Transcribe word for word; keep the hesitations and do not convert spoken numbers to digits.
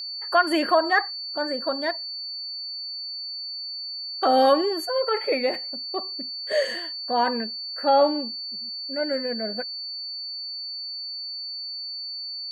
Con gì khôn nhất? Con gì khôn nhất? Không, sao con khỉ này? Con không. No, no, no, no.